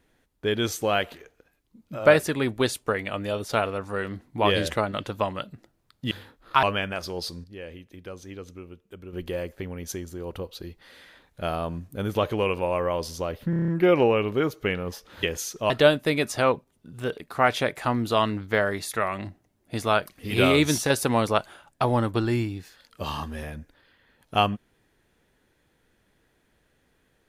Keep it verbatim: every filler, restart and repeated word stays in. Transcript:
They're just like... Uh, basically whispering on the other side of the room while yeah. he's trying not to vomit. Yeah. Oh man, that's awesome. Yeah, he he does he does a bit of a, a bit of a gag thing when he sees the autopsy. Um, and there's like a lot of eye rolls. It's like, hmm, get a load of this penis. Yes. Oh. I don't think it's helped that Krychek comes on very strong. He's like, he, he even says to someone, he's like, I want to believe. Oh man. Um.